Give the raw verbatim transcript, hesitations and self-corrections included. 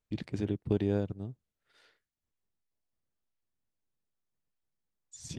y el que se le podría dar, ¿no? Sí,